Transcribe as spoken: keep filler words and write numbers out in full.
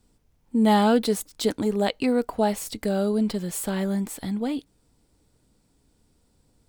Now just gently let your request go into the silence and wait.